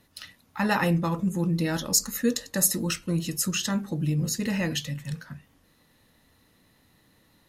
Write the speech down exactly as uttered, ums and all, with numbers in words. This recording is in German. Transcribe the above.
Alle Einbauten wurden derart ausgeführt, dass der ursprüngliche Zustand problemlos wiederhergestellt werden kann.